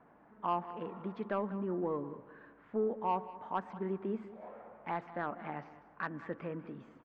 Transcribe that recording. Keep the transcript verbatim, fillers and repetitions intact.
of a digital new world full of possibilities as well as uncertainties.